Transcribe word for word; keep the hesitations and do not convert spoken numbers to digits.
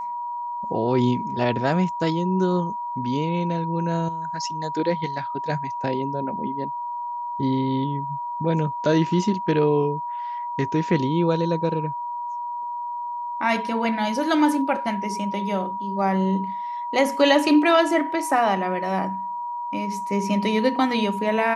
Hoy, la verdad me está yendo bien en algunas asignaturas y en las otras me está yendo no muy bien. Y bueno, está difícil, pero estoy feliz igual en la carrera. Ay, qué bueno, eso es lo más importante, siento yo. Igual, la escuela siempre va a ser pesada, la verdad. Este, siento yo que cuando yo fui a la